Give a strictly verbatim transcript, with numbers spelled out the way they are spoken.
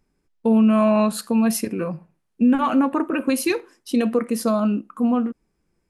unos, ¿cómo decirlo? No, no por prejuicio, sino porque son como